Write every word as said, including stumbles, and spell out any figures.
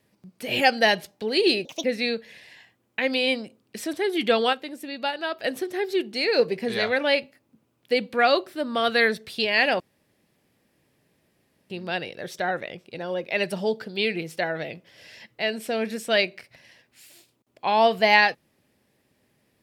Damn, that's bleak. Because you, I mean, sometimes you don't want things to be buttoned up, and sometimes you do, because yeah. they were like, they broke the mother's piano. Money, they're starving, you know, like, and it's a whole community starving. And so just like all that